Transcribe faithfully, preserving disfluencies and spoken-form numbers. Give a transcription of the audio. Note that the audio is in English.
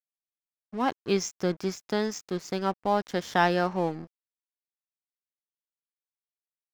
What is the distance to Singapore Cheshire Home?